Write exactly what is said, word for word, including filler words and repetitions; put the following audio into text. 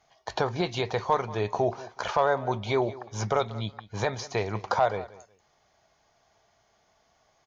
Kto wiedzie te hordy ku krwawemu dziełu zbrodni, zemsty lub kary?